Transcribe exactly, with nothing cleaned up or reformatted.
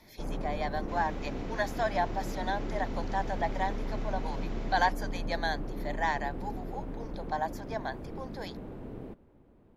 Fisica e avanguardie, una storia appassionante raccontata da grandi capolavori. Palazzo dei Diamanti, Ferrara, w w w punto palazzo diamanti punto i t.